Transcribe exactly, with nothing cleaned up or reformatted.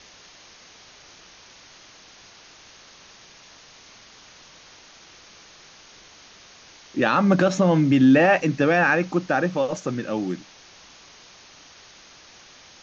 يا عم قسما بالله انت باين عليك كنت عارفها اصلا من الاول.